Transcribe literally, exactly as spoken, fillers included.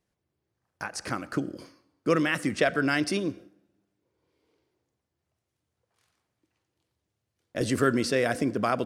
That's kind of cool. Go to Matthew chapter nineteen. As you've heard me say, I think the Bible